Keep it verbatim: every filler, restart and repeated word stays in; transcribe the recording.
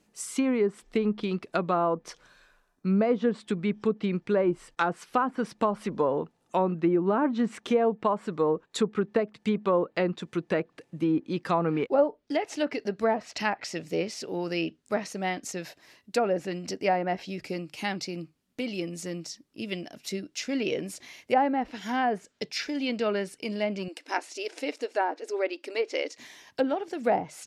serious thinking about measures to be put in place as fast as possible on the largest scale possible to protect people and to protect the economy. Well, let's look at the brass tacks of this, or the brass amounts of dollars, and at the I M F you can count in billions and even up to trillions. The I M F has a trillion dollars in lending capacity. A fifth of that is already committed. A lot of the rest